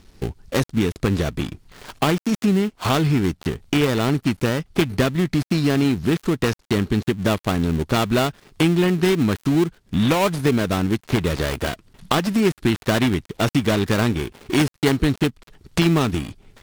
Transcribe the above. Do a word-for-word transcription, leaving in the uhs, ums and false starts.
S B S Punjabi. ਆਈ ਸੀ ਸੀ ਨੇ ਹਾਲ ਹੀ ਵਿੱਚ ਇਹ ਐਲਾਨ ਕੀਤਾ ਹੈ ਕਿ ਡਬਲਿਊ ਟੀ ਸੀ ਯਾਨੀ ਵਿਸ਼ਵ ਟੈਸਟ ਚੈਂਪੀਅਨਸ਼ਿਪ ਦਾ ਫਾਈਨਲ ਮੁਕਾਬਲਾ ਇੰਗਲੈਂਡ ਦੇ ਮਸ਼ਹੂਰ ਲਾਰਡਸ ਦੇ ਮੈਦਾਨ ਵਿੱਚ ਖੇਡਿਆ ਜਾਏਗਾ। ਅੱਜ ਦੀ ਇਸ ਪੇਸ਼ਕਾਰੀ ਵਿੱਚ ਅਸੀਂ ਗੱਲ ਕਰਾਂਗੇ ਇਸ ਚੈਂਪੀਅਨਸ਼ਿਪ ਟੀਮਾਂ ਦੀ,